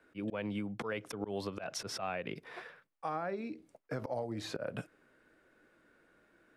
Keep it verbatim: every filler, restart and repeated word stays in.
when you break the rules of that society? I have always said